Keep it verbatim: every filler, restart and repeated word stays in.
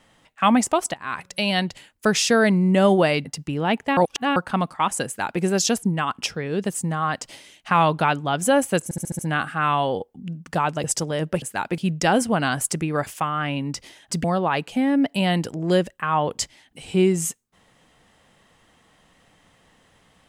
How am I supposed to act? And for sure, in no way to be like that or come across as that, because that's just not true. That's not how God loves us. That's, that's not how God likes to live, but it's that. But he does want us to be refined, to be more like him and live out his